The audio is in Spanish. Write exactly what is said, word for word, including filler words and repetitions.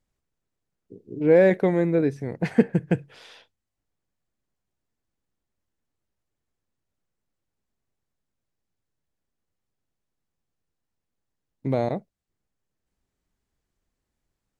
Recomendadísimo. Va.